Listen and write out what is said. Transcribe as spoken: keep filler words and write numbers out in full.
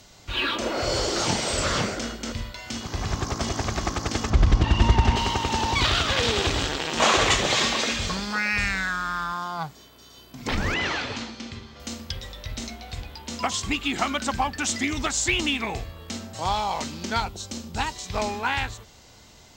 The sneaky hermit's about to steal the sea needle! Oh, nuts! That's the last